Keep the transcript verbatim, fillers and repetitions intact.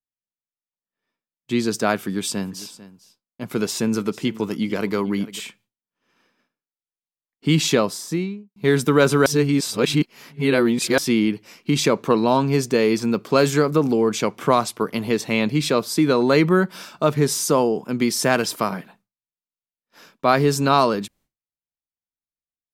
Jesus died for your sins and for the sins of the people that you got to go reach. He shall see, here's the resurrection, he shall seed. He shall prolong his days, and the pleasure of the Lord shall prosper in his hand. He shall see the labor of his soul and be satisfied. By his knowledge,